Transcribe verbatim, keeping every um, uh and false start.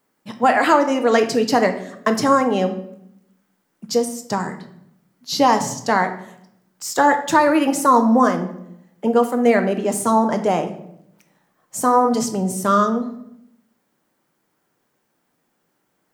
What, how are they relate to each other? I'm telling you, just start. Just start. Start. Try reading Psalm one and go from there, maybe a psalm a day. Psalm just means song.